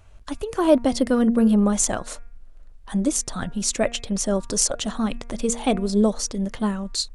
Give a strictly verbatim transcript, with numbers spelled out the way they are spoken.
I think I had better go and bring him myself." And this time he stretched himself to such a height that his head was lost in the clouds.